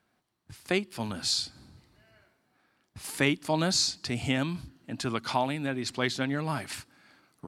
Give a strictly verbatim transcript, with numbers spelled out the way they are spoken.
Faithfulness. Faithfulness to him and to the calling that he's placed on your life.